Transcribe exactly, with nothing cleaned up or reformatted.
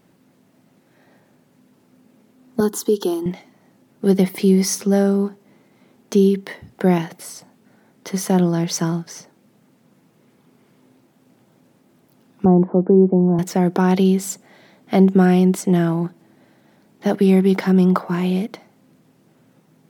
Let's begin with a few slow, deep breaths to settle ourselves. Mindful breathing lets our bodies and minds know that we are becoming quiet,